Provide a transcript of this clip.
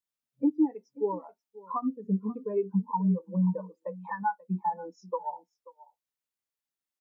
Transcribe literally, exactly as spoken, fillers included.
Internet Explorer comes as an integrated component of Windows that cannot be uninstalled.